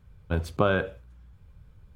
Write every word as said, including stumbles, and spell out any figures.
It's but